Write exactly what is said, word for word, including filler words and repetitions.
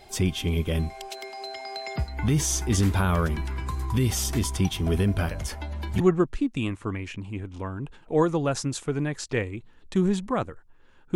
teaching again. This is empowering. This is teaching with impact. He would repeat the information he had learned, or the lessons for the next day, to his brother,